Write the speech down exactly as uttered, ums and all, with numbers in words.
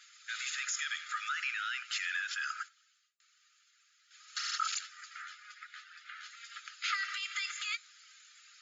Happy Thanksgiving from ninety-nine Ken F M.